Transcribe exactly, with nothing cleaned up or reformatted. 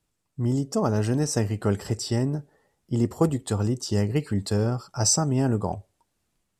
Militant à la Jeunesse agricole chrétienne, il est producteur laitier agriculteur à Saint-Méen-le-Grand.